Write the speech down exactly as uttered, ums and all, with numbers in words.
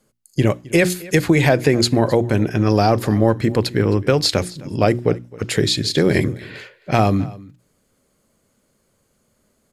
you know, if if we had things more open and allowed for more people to be able to build stuff like what, what Tracy's doing, um,